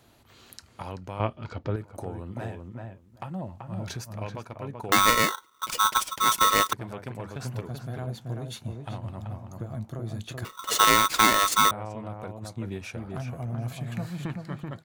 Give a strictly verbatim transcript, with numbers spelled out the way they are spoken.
alba kapely Kolme. Ano, ano, přesně, alba kapely Kolme. V takém velkém orchestru. Jsme hráli společně. Ano, ano, ano. Taková improvizačka. Hrál na perkusní věše. Ano, ano, na všechno, všechno.